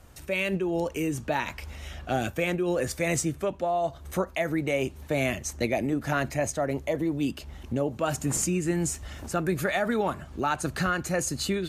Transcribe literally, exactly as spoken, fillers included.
FanDuel is back. Uh, FanDuel is fantasy football for everyday fans. They got new contests starting every week. No busted seasons. Something for everyone. Lots of contests to choose